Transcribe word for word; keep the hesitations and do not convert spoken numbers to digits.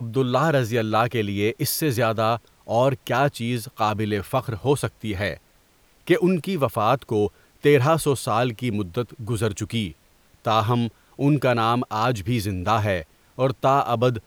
عبداللہ رضی اللہ کے لیے اس سے زیادہ اور کیا چیز قابل فخر ہو سکتی ہے کہ ان کی وفات کو تیرہ سو سال کی مدت گزر چکی، تاہم ان کا نام آج بھی زندہ ہے اور تا ابد